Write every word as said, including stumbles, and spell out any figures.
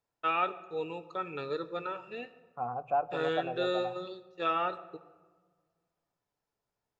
चार कोनों का नगर बना है हाँ हाँ, चार कोनों का एंड नगर बना है। चार